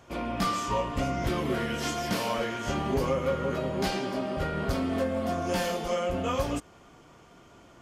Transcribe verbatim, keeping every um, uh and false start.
From the glorious joys of world, there were no